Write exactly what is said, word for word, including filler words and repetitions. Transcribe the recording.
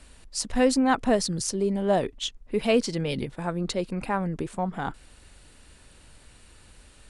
Supposing that person was Selina Loach, who hated Amelia for having taken Caranby from her.